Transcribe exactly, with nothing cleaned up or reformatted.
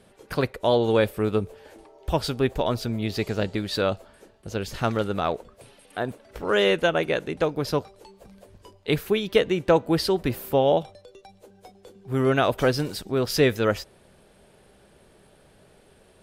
click all the way through them. Possibly put on some music as I do so, as I just hammer them out. And pray that I get the dog whistle. If we get the dog whistle before we run out of presents, we'll save the rest.